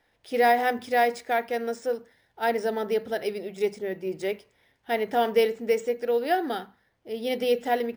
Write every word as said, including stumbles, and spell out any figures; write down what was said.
Kirayı hem kiraya çıkarken nasıl aynı zamanda yapılan evin ücretini ödeyecek? Hani tamam devletin destekleri oluyor ama e, yine de yeterli